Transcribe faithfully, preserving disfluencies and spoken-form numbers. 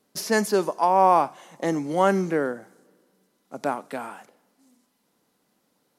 a sense of awe and wonder about God.